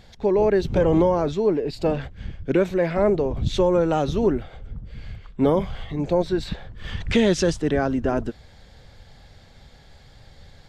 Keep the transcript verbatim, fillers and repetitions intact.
colores pero no azul, está reflejando solo el azul, ¿no? Entonces, ¿qué es esta realidad?